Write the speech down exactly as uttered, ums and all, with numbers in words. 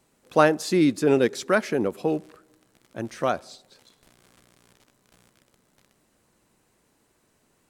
plant seeds in an expression of hope and trust.